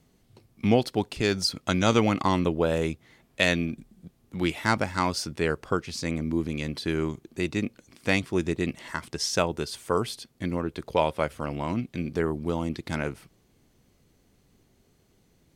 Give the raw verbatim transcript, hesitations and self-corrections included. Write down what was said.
multiple kids, another one on the way, and we have a house that they're purchasing and moving into. They didn't, thankfully, they didn't have to sell this first in order to qualify for a loan, and they were willing to kind of